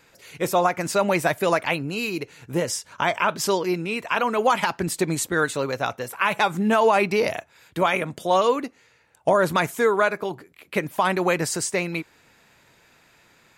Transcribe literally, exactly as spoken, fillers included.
And so like in some ways, I feel like I need this. I absolutely need, I don't know what happens to me spiritually without this. I have no idea. Do I implode? Or is my theoretical can find a way to sustain me?